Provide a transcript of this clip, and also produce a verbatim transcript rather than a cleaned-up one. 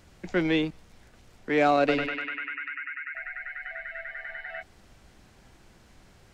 For me, reality.